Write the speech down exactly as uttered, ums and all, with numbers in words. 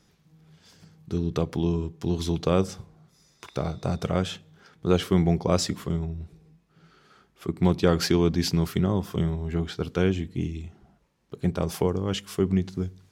de lutar pelo, pelo resultado, porque está, está atrás. Mas acho que foi um bom clássico, foi um foi como o Tiago Silva disse no final, foi um jogo estratégico e para quem está de fora eu acho que foi bonito de ver.